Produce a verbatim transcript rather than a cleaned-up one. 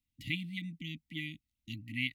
धैर्यं प्राप्य अग्रे